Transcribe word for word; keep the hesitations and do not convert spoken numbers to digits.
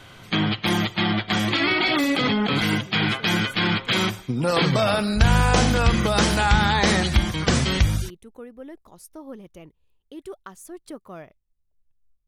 Number nine, number nine. এইটো কৰিবলৈ কষ্ট হ'লহেঁতেন, এইটো আশ্চৰ্যকৰ।